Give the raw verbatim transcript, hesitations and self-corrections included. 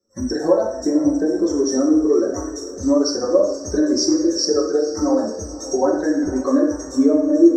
En tres horas tienen un técnico solucionando un problema. nueve cero dos, treinta y siete, cero tres noventa o entra en riconet guion medio